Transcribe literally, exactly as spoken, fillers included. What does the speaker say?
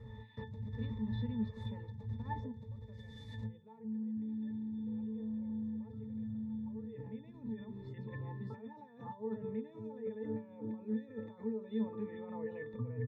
При этом мы все время встречались праздник. நினைவுகளை பல்வேறு தகவல்களையும் வந்து விரிவான வகையில் எடுத்துக்கிறாரு.